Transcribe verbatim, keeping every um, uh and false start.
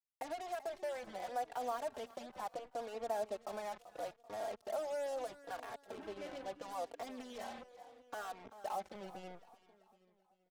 everything happened for a reason, and, like, a lot of big things happened for me that I was like, oh my gosh, like, my life's over, like, not actually, but, you know, like, the world's ending, um, the also me being